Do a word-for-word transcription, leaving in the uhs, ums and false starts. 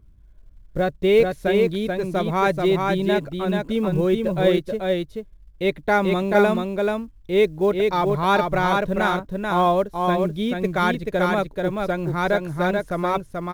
प्रत्येक संगीत सभा जे दिनक अंतिम होइत अछि, एकटा मंगलम मंगलम एक गोट आभार प्रार्थना और संगीत कार्यक्रमक उपसंहारक संग समाप्त